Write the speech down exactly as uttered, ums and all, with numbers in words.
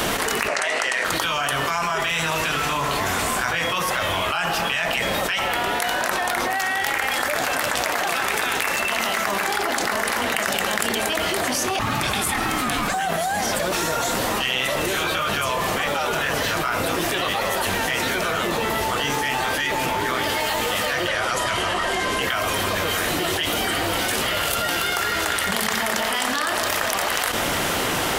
以上は横浜ベイホテル東急カフェトスカのランチペア券。はい。そして、えー、表彰状、メンバードレスジャパン女性選手団個人戦女性部門よんい、竹谷飛鳥様、以下のお願いします。